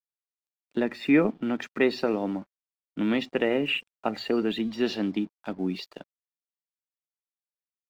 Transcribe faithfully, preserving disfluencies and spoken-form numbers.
L'acció no expressa l'home, només traeix el seu desig de sentit egoista.